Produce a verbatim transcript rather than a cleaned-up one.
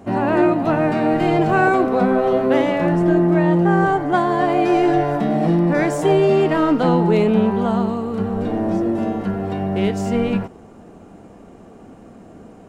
Her word in her world bears the breath of life. Her seed on the wind blows. It seeks